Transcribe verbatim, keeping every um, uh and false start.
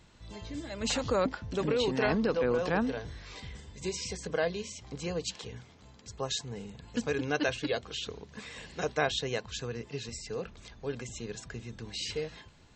Начинаем еще как. Доброе Начинаем. утро. Доброе, Доброе утро. утро. Здесь все собрались девочки сплошные. Я смотрю на Наташу Якушеву. Наташа Якушева режиссер, Ольга Северская ведущая.